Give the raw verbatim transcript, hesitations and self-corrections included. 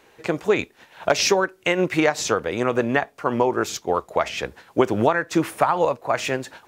complete. A short N P S survey, you know, the Net Promoter Score question, with one or two follow-up questions